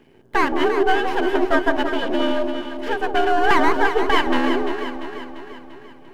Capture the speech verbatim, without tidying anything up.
ก่อนหน้านั้นก็ยังเห็นทำตัวปกติดีเธอจะไปรู้แหละว่าเขาคิดแบบนั้น